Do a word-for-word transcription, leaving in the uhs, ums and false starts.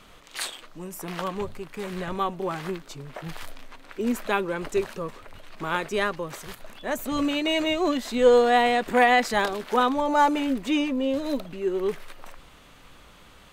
Once more, mo keke nyama bo anu chinku. Instagram, TikTok, my dear boss. That's who me name me ushio air pressure. Kwa mo mami dream me ubio.